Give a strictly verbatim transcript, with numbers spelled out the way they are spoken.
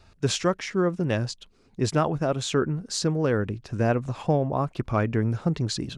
The structure of the nest is not without a certain similarity to that of the home occupied during the hunting season.